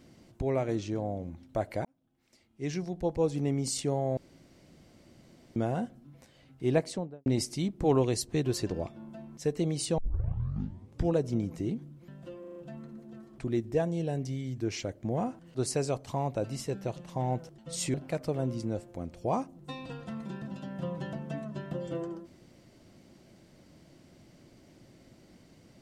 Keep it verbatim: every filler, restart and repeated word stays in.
pour la région PACA. Et je vous propose une émission humain et l'action d'Amnesty pour le respect de ses droits. Cette émission pour la dignité, tous les derniers lundis de chaque mois, de seize heures trente à dix-sept heures trente sur quatre-vingt-dix-neuf point trois.